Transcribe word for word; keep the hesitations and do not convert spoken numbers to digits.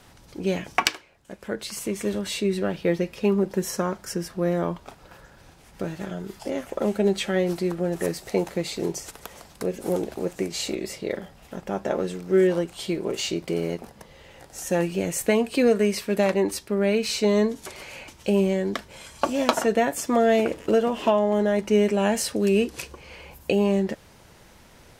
yeah, I purchased these little shoes right here. They came with the socks as well. But um, yeah, I'm going to try and do one of those pin cushions with one, with these shoes here. I thought that was really cute what she did. So yes, thank you Elise for that inspiration. And yeah, so that's my little haul one I did last week. And